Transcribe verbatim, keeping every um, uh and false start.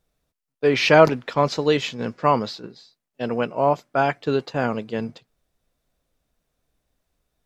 They shouted consolation and promises, and went off back to the town again together.